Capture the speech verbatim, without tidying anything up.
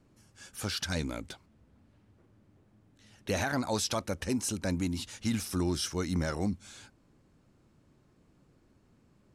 versteinert. Der Herrenausstatter tänzelt ein wenig hilflos vor ihm herum.